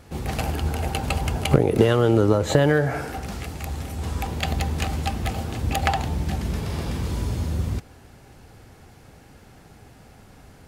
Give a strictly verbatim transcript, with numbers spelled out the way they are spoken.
Bring it down into the center.